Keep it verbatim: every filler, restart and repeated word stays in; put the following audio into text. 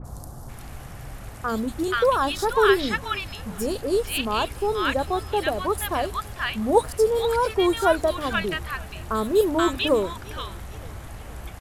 আমি কিন্তু আমি আশা কিন্তু করিনি আশা করিনি যে এই যে এই স্মার্টফোন স্মার্টফোন নিরাপত্তা নিরাপত্তা ব্যবস্থায় ব্যবস্থায় মুখ চিনে মুখ নেওয়ার চিনে নেওয়ার কৌশলটা থাকবে। কৌশলটা থাকবে। আমি মুগ্ধ। আমি মুগ্ধ।